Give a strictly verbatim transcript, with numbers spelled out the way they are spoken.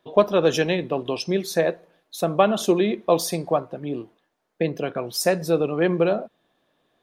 El quatre de gener del dos mil set se'n van assolir els cinquanta mil, mentre que el setze de novembre